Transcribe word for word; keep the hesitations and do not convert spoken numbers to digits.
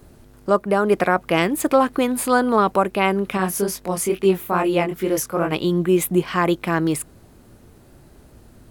Lockdown diterapkan setelah Queensland melaporkan kasus positif varian virus corona Inggris di hari Kamis.